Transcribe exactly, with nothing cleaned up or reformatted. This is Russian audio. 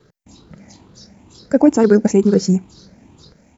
какой царь был последний в россии